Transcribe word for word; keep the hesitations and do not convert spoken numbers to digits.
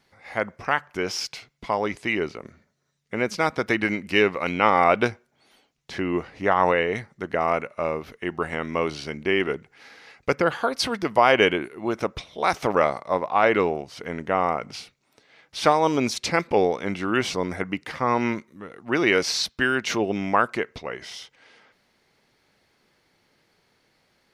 had practiced polytheism. And it's not that they didn't give a nod to Yahweh, the God of Abraham, Moses, and David, but their hearts were divided with a plethora of idols and gods. Solomon's temple in Jerusalem had become really a spiritual marketplace.